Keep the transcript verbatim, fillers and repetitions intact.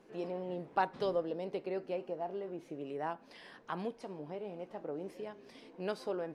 Tiene un impacto doblemente, creo que hay que darle visibilidad a muchas mujeres en esta provincia, no solo en